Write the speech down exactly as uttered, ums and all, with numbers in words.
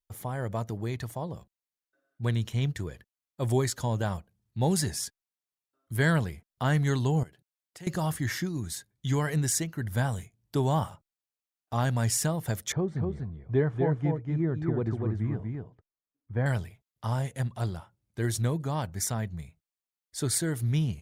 the fire about the way to follow. When he came to it, a voice called out, "Moses, verily, I am your Lord. Take off your shoes. You are in the sacred valley, Doah. I myself have chosen, chosen you. you. Therefore, Therefore give, give ear to what, to is, what revealed. is revealed. Verily, I am Allah. There is no God beside me. So serve me